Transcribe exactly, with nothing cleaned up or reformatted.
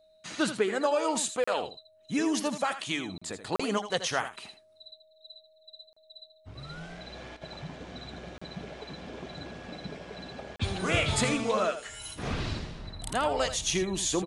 There's been an oil spill. Use the vacuum to clean up the track. Great teamwork. Now let's choose some